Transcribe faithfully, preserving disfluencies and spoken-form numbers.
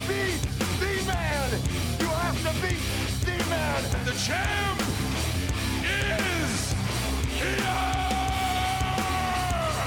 Beat the man! You have to beat the man! The champ is here!